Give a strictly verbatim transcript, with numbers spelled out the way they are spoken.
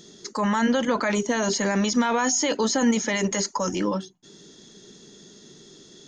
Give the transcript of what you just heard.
Comandos localizados en la misma base usan diferentes códigos.